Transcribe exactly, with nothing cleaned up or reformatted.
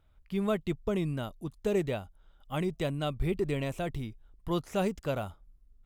किंवा टिप्पणींना उत्तरे द्या आणि त्यांना भेट देण्यासाठी प्रोत्साहित करा.